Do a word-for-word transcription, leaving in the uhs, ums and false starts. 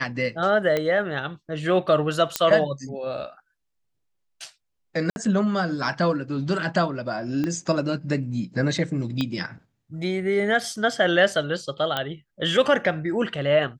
اعداد. اه ده ايام يا عم، الجوكر وزاب ثروت بجد. و... الناس اللي هم العتاوله دول دول عتاوله بقى، اللي لسه طالع دلوقتي ده جديد، انا شايف انه جديد يعني. دي دي ناس ناس هلاسه اللي لسه طالعه دي. الجوكر كان بيقول كلام،